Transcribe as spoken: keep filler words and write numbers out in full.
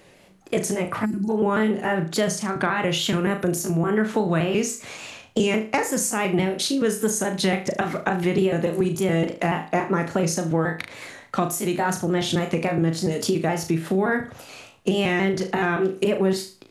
It's an incredible one of just how God has shown up in some wonderful ways. And as a side note, she was the subject of a video that we did at, at my place of work called City Gospel Mission. I think I've mentioned it to you guys before. And um, it was